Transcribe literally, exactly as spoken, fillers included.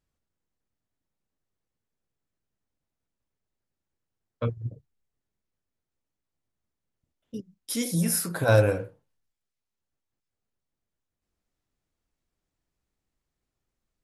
Que isso, cara?